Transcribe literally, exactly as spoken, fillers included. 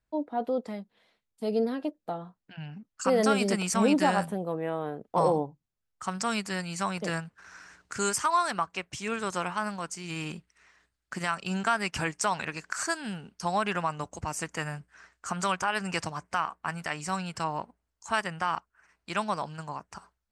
어, 봐도 되, 되긴 하겠다. 음, 근데 나는 진짜 감정이든 보험사 이성이든, 같은 거면, 어, 어어. 감정이든 이성이든 그 상황에 맞게 비율 조절을 하는 거지. 그냥 인간의 결정, 이렇게 큰 덩어리로만 놓고 봤을 때는 감정을 따르는 게 더 맞다, 아니다, 이성이 더 커야 된다, 이런 건 없는 것 같아.